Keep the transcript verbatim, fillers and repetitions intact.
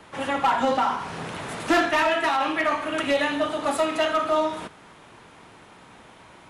तुझ्या पाठवता, तर त्यावेळेस त्या आरंभी डॉक्टरकडे गेल्यानंतर तो कसा विचार करतो?